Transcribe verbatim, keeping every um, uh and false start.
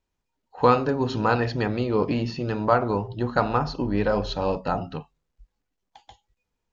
Juan de Guzmán es mi amigo y, sin embargo, yo jamás hubiera osado tanto.